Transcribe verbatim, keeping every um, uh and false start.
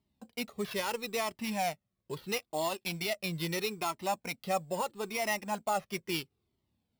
ਇੱਕ ਹੁਸ਼ਿਆਰ ਵਿਦਿਆਰਥੀ ਹੈ। ਉਸਨੇ ਆਲ ਇੰਡੀਆ ਇੰਜੀਨੀਅਰਿੰਗ ਦਾਖਲਾ ਪ੍ਰੀਖਿਆ ਬਹੁਤ ਵਧੀਆ ਰੈਂਕ ਨਾਲ ਪਾਸ ਕੀਤੀ।